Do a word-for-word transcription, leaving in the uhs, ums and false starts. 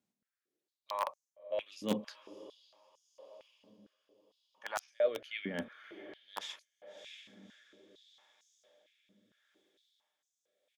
آه، آه بالضبط. العكاوي كيوي يعني. ماشي.